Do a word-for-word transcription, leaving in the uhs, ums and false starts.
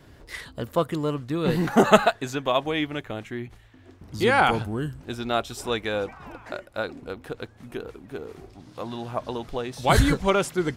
I'd fucking let him do it. Is Zimbabwe even a country? Zimbabwe? Yeah. Is it not just like a a, a, a, a, a, a little a little place? Why do you put us through the